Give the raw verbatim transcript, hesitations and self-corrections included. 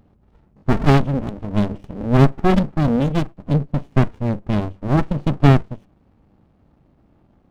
for aging intervention were critically needed infrastructure repairs. Water supply